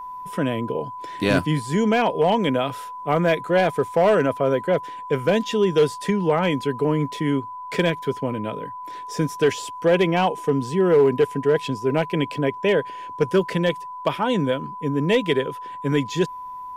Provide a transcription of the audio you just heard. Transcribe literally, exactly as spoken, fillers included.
different angle. Yeah. And if you zoom out long enough on that graph or far enough on that graph, eventually those two lines are going to connect with one another. Since they're spreading out from zero in different directions, they're not going to connect there, but they'll connect behind them in the negative, and they just